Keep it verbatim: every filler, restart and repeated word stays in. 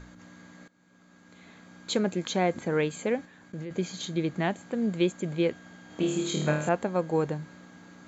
Чем отличается Racer в две тысячи девятнадцатом двести две тысячи двадцатого года?